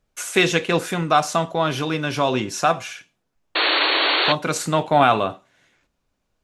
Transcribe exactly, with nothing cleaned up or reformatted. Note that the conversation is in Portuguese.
fez aquele filme de ação com a Angelina Jolie, sabes? Contracenou com ela.